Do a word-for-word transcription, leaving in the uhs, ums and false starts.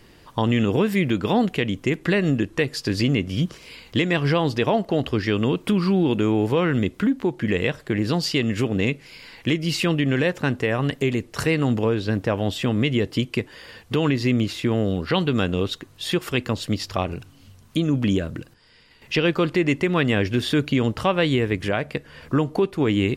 En une revue de grande qualité, pleine de textes inédits, l'émergence des rencontres journaux, toujours de haut vol mais plus populaires que les anciennes journées, l'édition d'une lettre interne et les très nombreuses interventions médiatiques, dont les émissions Jean de Manosque sur Fréquence Mistral. Inoubliable. J'ai récolté des témoignages de ceux qui ont travaillé avec Jacques, l'ont côtoyé